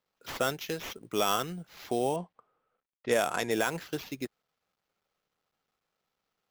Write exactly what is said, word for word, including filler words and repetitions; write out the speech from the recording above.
Sanchez-Plan vor, der eine langfristige